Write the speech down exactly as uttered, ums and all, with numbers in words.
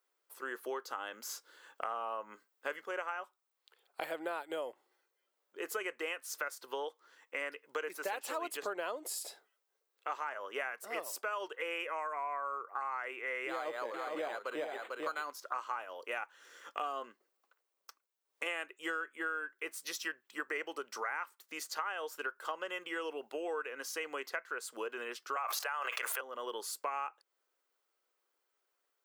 three or four times. Um, have you played a Heil? I have not, no. It's like a dance festival, and but it's essentially that's how it's just pronounced? A Heil, yeah. It's oh. it's spelled A R R I A I L. Yeah, okay. yeah, yeah, but yeah, it, yeah, but it's yeah. pronounced a Heil, yeah. Um, and you're you're it's just you're you're able to draft these tiles that are coming into your little board in the same way Tetris would, and it just drops down and can fill in a little spot.